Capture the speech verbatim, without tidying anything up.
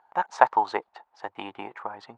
That settles it, said the idiot, rising.